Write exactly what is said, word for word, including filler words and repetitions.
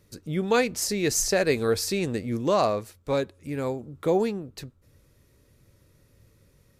You might see a setting or a scene that you love, but, you know, going to